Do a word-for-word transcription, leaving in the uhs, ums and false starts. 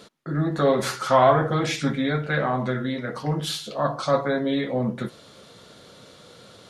Rudolf Kargl studierte an der Wiener Kunstakademie unter